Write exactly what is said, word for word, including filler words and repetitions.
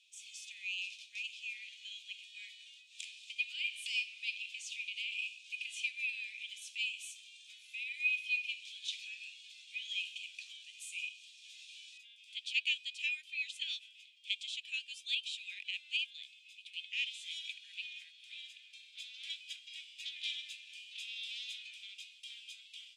history right here in Little Lincoln Park. And you might say we're making history today, because here we are in a space where very few people in Chicago really can come and see. To check out the tower for yourself, head to Chicago's Lakeshore at Waveland, between Addison and Irving Park Road.